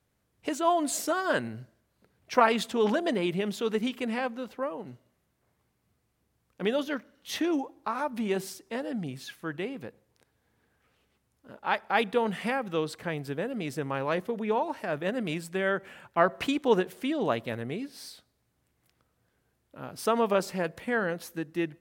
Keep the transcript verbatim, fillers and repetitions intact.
His own son tries to eliminate him so that he can have the throne. I mean, those are two obvious enemies for David. I, I don't have those kinds of enemies in my life, but we all have enemies. There are people that feel like enemies. Uh, some of us had parents that did